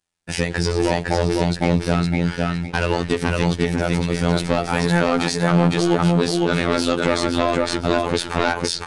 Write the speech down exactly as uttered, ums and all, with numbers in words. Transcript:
I think there's a lot of things being done, being done, and a lot of different things being done in the films, but I just thought, just, I just, I was, I mean, I love Jurassic Park, I love Chris Pratt,